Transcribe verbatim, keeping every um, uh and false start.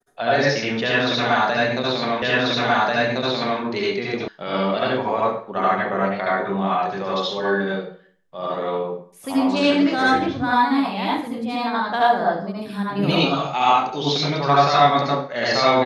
अरे सिमचैन उस समय आता ही नहीं तो सिमचैन उस समय आता ही नहीं तो उस समय हम लोग देखते थे। अ, अरे बहुत पुराने पुराने कार्टून आते थे, ऑसवर्ल्ड और और सिंचैन भी काफी सिंचैन। पुराना है यार, सिंचैन आता था, तुम्हें ध्यान नहीं नहीं होगा। आप उस समय थोड़ा सा मतलब ऐसा हो